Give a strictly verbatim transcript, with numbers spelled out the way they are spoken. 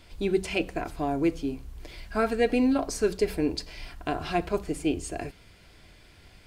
you would take that fire with you. However, there have been lots of different uh, hypotheses that have